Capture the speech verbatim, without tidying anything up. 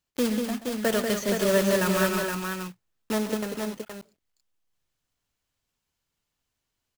pero que se lleven de la mano, la mano.